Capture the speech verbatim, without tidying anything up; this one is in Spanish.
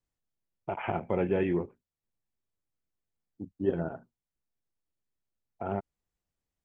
Ajá, para allá iba. Ya.